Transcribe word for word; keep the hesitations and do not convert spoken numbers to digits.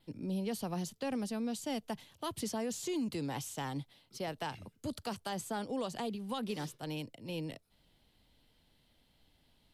mihin jossain vaiheessa törmäsi, on myös se, että lapsi saa jo syntymässään sieltä putkahtaessaan ulos äidin vaginasta, niin, niin